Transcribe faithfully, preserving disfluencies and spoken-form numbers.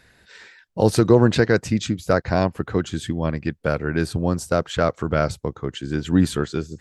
Also, go over and check out teach hoops dot com for coaches who want to get better. It is a one-stop shop for basketball coaches. It's resources,